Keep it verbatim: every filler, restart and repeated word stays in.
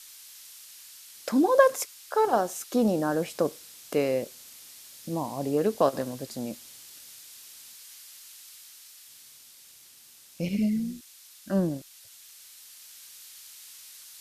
友達から好きになる人って、まあありえるか、でも別に。えー、うん。